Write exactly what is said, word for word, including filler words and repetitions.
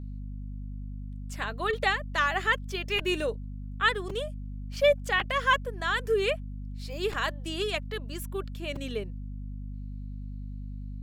ছাগলটা তার হাত চেটে দিল আর উনি সেই চাটা হাত না ধুয়ে সেই হাত দিয়েই একটা বিস্কুট খেয়ে নিলেন।